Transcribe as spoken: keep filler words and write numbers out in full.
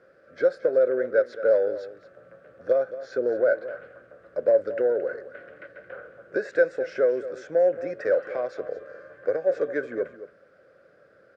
Just the lettering that spells The Silhouette above the doorway. This stencil shows the small detail possible, but also gives you a